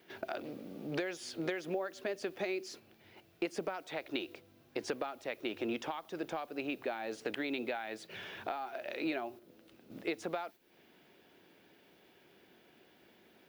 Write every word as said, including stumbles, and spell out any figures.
Uh, there's, there's more expensive paints. It's about technique. It's about technique. And you talk to the top of the heap guys, the greening guys, uh, you know, it's about